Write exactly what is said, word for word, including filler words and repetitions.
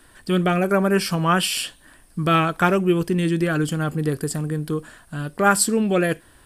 যেমন বাংলা গ্রামারের সমাস বা কারক বিভক্তি নিয়ে যদি আলোচনা আপনি দেখতে চান, কিন্তু ক্লাসরুম বলে